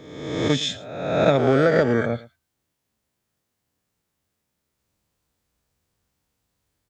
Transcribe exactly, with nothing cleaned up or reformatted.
कुछ बोलना, क्या बोल रहा है?